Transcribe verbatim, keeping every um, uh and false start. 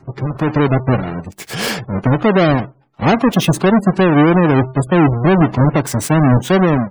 To, to treba poraditi. Tako da, ako ćeš iskoristiti to vrijeme da postaviš bolji kontakt sa samim sobom,